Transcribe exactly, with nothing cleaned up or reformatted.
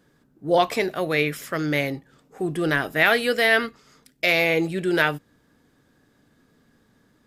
walking away from men who do not value them, and you do not